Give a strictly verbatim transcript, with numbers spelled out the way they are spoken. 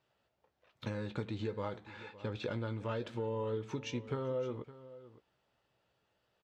Äh, ich könnte hier aber halt, hier habe ich die anderen White Wall, Fuji Pearl,